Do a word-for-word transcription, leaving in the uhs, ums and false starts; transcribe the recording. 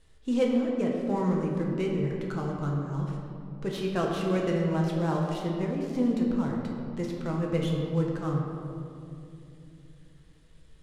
He had not yet formally forbidden her to call upon Ralph, but she felt sure that unless Ralph should very soon depart, this prohibition would come.